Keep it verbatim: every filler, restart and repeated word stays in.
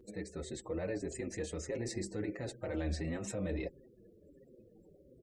Textos escolares de ciencias sociales e históricas para la enseñanza media.